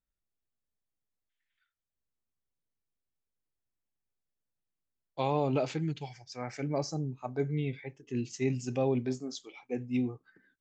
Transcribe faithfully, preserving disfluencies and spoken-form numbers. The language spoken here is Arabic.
اه لا، فيلم تحفة بصراحة. فيلم اصلا حببني في حتة السيلز بقى والبيزنس والحاجات دي،